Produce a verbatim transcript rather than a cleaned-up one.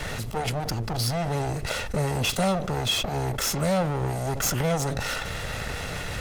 depois muito reproduzida em estampas que se levam e a que se reza.